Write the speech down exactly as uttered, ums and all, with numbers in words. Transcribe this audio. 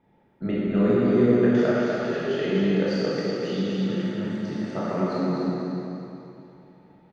Mit Neugier betrachtete Jamie das Objektiv mit fünfzigfachem Zoom.